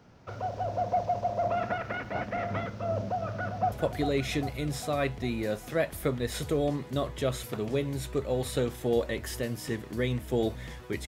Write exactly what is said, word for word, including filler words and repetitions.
Population inside the uh, threat from this storm, not just for the winds but also for extensive rainfall, which